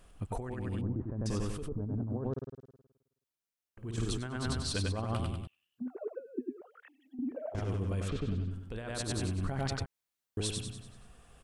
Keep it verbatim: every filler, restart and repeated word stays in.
Accordingly, to the footmen were, which was mountainous and rocky, traveled by footmen, but absolutely practical horsemen.